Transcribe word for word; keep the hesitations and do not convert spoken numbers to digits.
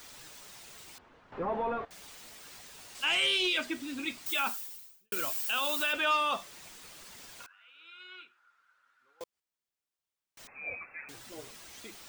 Jag har bollen. Nej, jag ska precis rycka. Nu då. Eusebio! Nej! Shit.